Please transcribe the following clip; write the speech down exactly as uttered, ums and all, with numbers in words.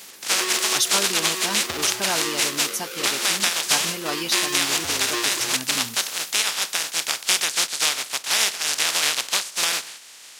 Aspaldi honetan, Euskaraldiaren aitzakiarekin, Karmelo Aiestaren liburu irakurtzen ari naiz.